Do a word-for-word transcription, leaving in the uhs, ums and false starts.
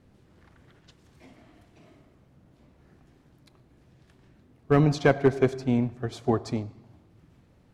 Romans chapter fifteen, verse fourteen.